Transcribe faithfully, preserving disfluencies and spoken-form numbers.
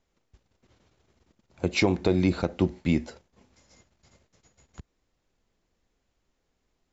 о чем-то лихо тупит